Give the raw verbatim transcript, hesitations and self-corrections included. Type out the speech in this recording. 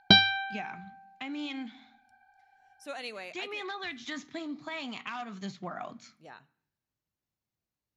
Yeah. I mean... So anyway... Damian Lillard's just plain playing out of this world. Yeah.